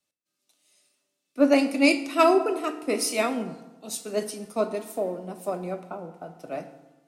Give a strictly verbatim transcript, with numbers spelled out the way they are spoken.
Byddai'n gwneud pawb yn hapus iawn os byddet ti'n codi'r ffôn a ffonio pawb adre.